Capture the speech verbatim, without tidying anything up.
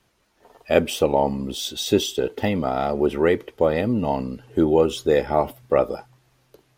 Absalom's sister Tamar was raped by Amnon, who was their half-brother.